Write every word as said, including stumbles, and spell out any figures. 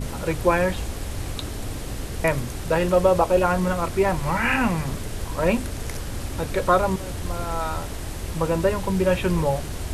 requires M. Dahil mababa, kailangan mo ng R P M. Okay? At para ma maganda yung kombinasyon mo,